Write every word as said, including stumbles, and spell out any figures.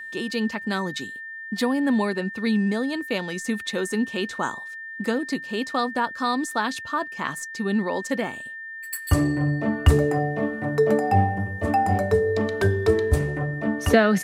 engaging technology. Join the more than three million families who've chosen K twelve. Go to K twelve dot com slash podcast to enroll today. So